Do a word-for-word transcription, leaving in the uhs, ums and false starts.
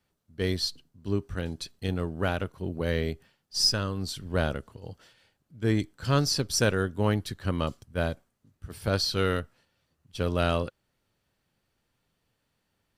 based blueprint in a radical way sounds radical. The concepts that are going to come up that Professor Jalal